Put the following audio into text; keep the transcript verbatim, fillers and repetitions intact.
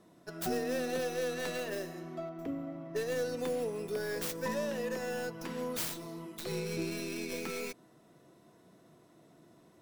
El mundo espera tu sonrisa.